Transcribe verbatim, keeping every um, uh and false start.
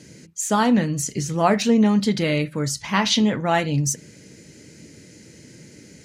Symonds is largely known today for his passionate writings